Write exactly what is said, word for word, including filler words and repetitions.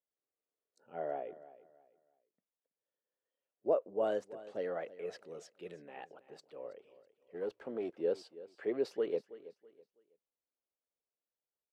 All right. What was the playwright Aeschylus getting at with this story? Here is Prometheus, previously it